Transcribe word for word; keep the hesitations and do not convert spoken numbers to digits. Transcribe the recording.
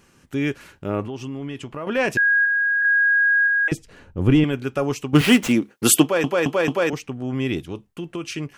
Ты э, должен уметь управлять. Есть время для того, чтобы жить, и наступает, наступает, наступает, чтобы умереть. Вот тут очень